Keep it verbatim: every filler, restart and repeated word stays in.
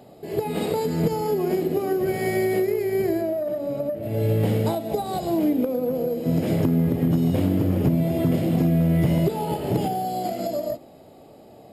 Mama know it for real. I'm following love.